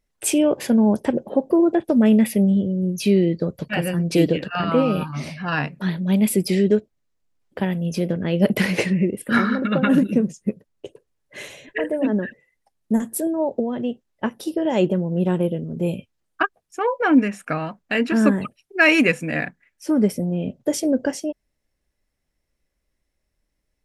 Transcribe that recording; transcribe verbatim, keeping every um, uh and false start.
一応、その、多分北欧だとマイナスにじゅうどとかマイナスさんじゅうどにじゅう。とかで、ああ、はい。まあ、マイナスじゅうどからにじゅうどの間ぐらいですかね。あんまり変わらないかもしれないけど。まあ、でも、あの、夏の終わり、秋ぐらいでも見られるので、あ、そうなんですか？え、じゃあそこはい。がいいですね。そうですね。私、昔、